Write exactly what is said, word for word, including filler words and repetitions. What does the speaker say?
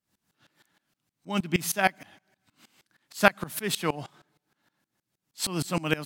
willing to be sac- sacrificial so that somebody else